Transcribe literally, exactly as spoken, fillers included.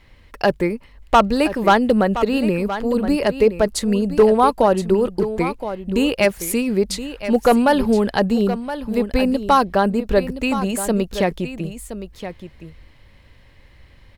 ਅਤੇ ਪਬਲਿਕ ਵੰਡ ਮੰਤਰੀ ਨੇ ਪੂਰਬੀ ਅਤੇ ਪੱਛਮੀ ਦੋਵਾਂ ਕੋਰੀਡੋਰ ਉੱਤੇ ਡੀ ਐੱਫ ਸੀ ਵਿੱਚ ਮੁਕੰਮਲ ਹੋਣ ਅਧੀਨ ਵਿਭਿੰਨ ਭਾਗਾਂ ਦੀ ਪ੍ਰਗਤੀ ਦੀ ਸਮੀਖਿਆ ਕੀਤੀ।